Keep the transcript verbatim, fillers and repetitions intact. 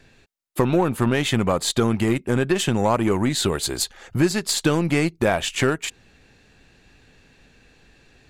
For more information about Stonegate and additional audio resources, visit stonegate dash church.